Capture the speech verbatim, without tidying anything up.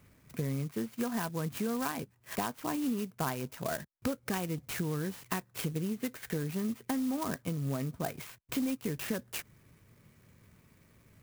experiences you'll have once you arrive. That's why you need Viator. Book guided tours, activities, excursions, and more in one place to make your trip